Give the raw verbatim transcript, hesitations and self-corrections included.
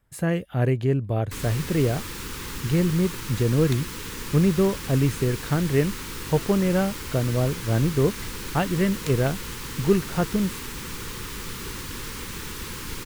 ᱜᱮᱞᱟᱨᱮᱥᱟᱭ ᱟᱨᱮᱜᱮᱞ ᱵᱟᱨ ᱥᱟᱹᱦᱤᱛ ᱨᱮᱭᱟᱜ ᱜᱮᱞᱢᱤᱛ ᱡᱟᱱᱩᱣᱟᱨᱤ ᱩᱱᱤ ᱫᱚ ᱟᱞᱤ ᱥᱮᱨ ᱠᱷᱟᱱ ᱨᱮᱱ ᱦᱚᱯᱚᱱ ᱮᱨᱟ ᱠᱟᱱᱣᱟᱞ ᱨᱟᱱᱤ ᱫᱚ ᱟᱡ ᱨᱮᱱ ᱮᱨᱟ ᱜᱩᱞ ᱠᱷᱟᱛᱩᱱ